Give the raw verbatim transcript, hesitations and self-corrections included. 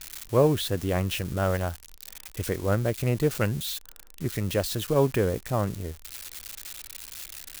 "Well," said the ancient mariner, "if it won't make any difference, you can just as well do it, can't you?"